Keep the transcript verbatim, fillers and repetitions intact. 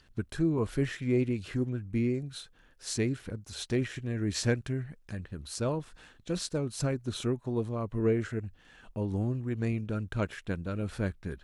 The two officiating human beings, safe at the stationary center, and himself, just outside the circle of operation, alone remained untouched and unaffected.